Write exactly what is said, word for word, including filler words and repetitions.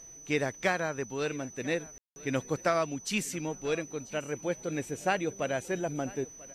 que era cara de poder mantener, que nos costaba muchísimo poder encontrar repuestos necesarios para hacer las,